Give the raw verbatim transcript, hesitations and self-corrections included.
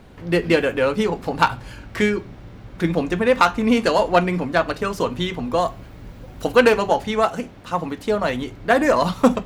เดี๋ยวเดี๋ยวเดี๋ยวพี่ผมถามคือถึงผมจะไม่ได้พักที่นี่แต่ว่าวันหนึ่งผมอยากมาเที่ยวสวนพี่ผมก็ผมก็เดินมาบอกพี่ว่าเฮ้ยพาผมไปเที่ยวหน่อยอย่างงี้ได้ด้วยเหรอ